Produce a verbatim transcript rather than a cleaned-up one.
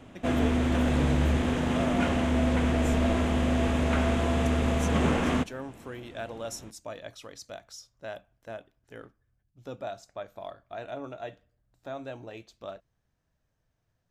Germ-Free Adolescence by X-Ray Specs. That that they're the best by far. I I don't know. I found them late, but